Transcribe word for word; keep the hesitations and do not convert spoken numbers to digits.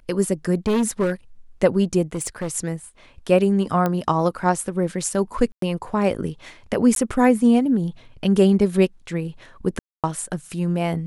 It was a good day's work that we did this Christmas, getting the army all across the river so quickly and quietly that we surprised the enemy and gained a victory with the loss of few men.